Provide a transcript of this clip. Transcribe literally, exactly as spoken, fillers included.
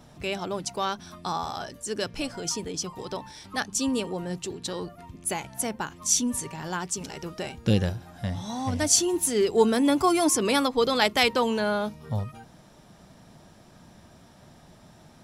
给好弄几瓜呃这个配合性的一些活动。那今年我们的主轴再再把亲子给它拉进来，对不对？对的。哦，那亲子我们能够用什么样的活动来带动呢？哦。